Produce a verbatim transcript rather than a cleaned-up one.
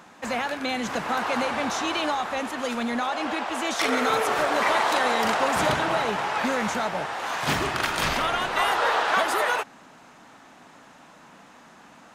They haven't managed the puck, and they've been cheating offensively. When you're not in good position, you're not supporting the puck carrier, and it goes the other way, you're in trouble. Shot on net. There's another.